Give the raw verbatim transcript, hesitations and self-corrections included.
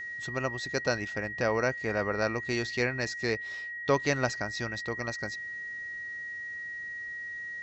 consumen la música tan diferente ahora que la verdad lo que ellos quieren es que toquen las canciones, toquen las canciones.